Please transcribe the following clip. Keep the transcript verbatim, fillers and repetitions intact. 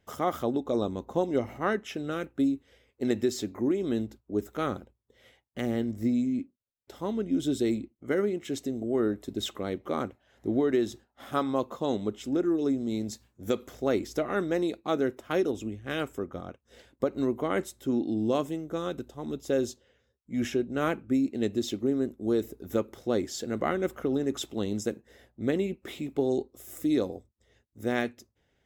Your heart should not be in a disagreement with God. And the Talmud uses a very interesting word to describe God. The word is hamakom, which literally means the place. There are many other titles we have for God, but in regards to loving God, the Talmud says you should not be in a disagreement with the place. And Abaran of Karlin explains that many people feel that